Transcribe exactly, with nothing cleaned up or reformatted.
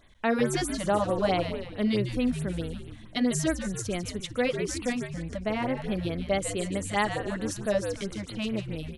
I resisted all the way, a new thing for me, and a circumstance which greatly strengthened the bad opinion Bessie and Miss Abbott were disposed to entertain of me.